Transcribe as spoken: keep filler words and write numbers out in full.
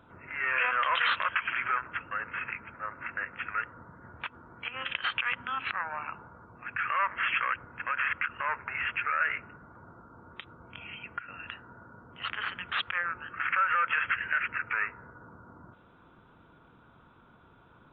Yeah, I'll possibly run for like six months actually. You have to straighten up for a while. I can't straight. I just can't be straight. If you could. Just as an experiment. I suppose I'll just have to be.